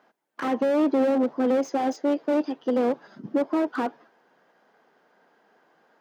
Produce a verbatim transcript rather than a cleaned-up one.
আগেয়ে দুয়ো মুখলৈ চোৱা-চুই কৰি থাকিলেও মুখৰ ভাৱ